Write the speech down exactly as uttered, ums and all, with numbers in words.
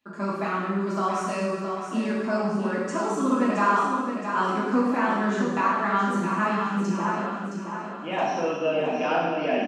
her co-founder, who was also in your cohort. Tell us a little bit about uh, your co-founders, your backgrounds, and how you came together. Yeah, so the guy with the idea